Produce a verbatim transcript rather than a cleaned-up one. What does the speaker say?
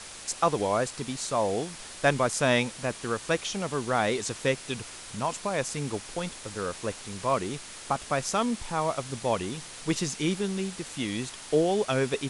otherwise to be solved than by saying that the reflection of a ray is affected not by a single point of the reflecting body, but by some power of the body which is evenly diffused all over its